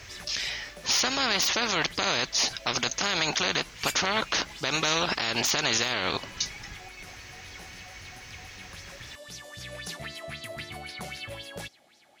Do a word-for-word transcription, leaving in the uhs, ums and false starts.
Some of his favorite poets of the time included Petrarch, Bembo, and Sannazaro.